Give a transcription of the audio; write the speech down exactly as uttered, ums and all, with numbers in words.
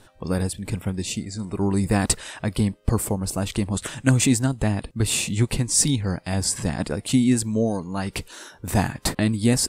Well, it has been confirmed that she isn't literally that, a game performer slash game host. No, she's not that, but she, you can see her as that. Like, she is more like that. And yes,